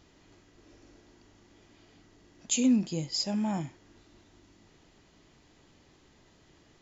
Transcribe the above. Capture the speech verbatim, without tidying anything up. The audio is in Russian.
chingy сама